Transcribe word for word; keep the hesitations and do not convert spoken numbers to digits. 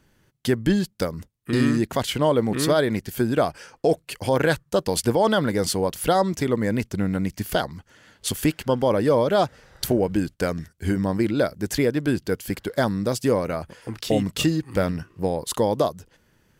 gebuten mm. i kvartsfinalen mot mm. Sverige nittiofyra och har rättat oss. Det var nämligen så att fram till och med nittonhundranittiofem så fick man bara göra två byten hur man ville. Det tredje bytet fick du endast göra om, keeper. om keepern var skadad.